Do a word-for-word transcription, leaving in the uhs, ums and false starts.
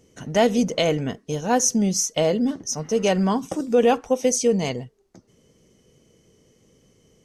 David Helm et Rasmus Helm sont également footballeurs professionnels.